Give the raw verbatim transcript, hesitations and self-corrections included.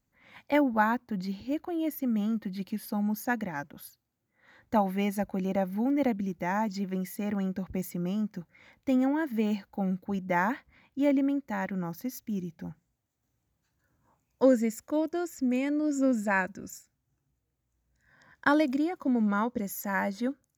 É o ato de reconhecimento de que somos sagrados. Talvez acolher a vulnerabilidade e vencer o entorpecimento tenham a ver com cuidar e alimentar o nosso espírito. Os escudos menos usados. Alegria como mau presságio